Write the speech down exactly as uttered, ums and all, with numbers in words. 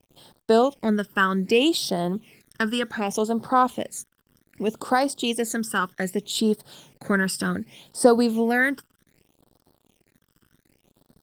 built on the foundation of the apostles and prophets, with Christ Jesus himself as the chief cornerstone. So we've learned